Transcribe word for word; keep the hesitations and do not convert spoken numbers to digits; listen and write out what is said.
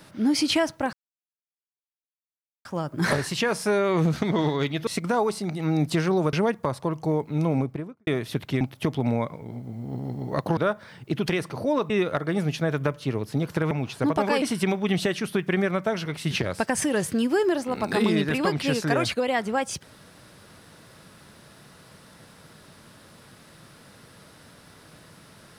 Ну, сейчас прохладно. Сейчас не то всегда осень тяжело выживать, поскольку ну, мы привыкли все-таки к теплому округу, да, и тут резко холод, и организм начинает адаптироваться. Некоторые время мучатся. А ну, потом пока... в десяти мы будем себя чувствовать примерно так же, как сейчас. Пока сырость не вымерзла, пока и мы не привыкли. Короче говоря, одевайтесь...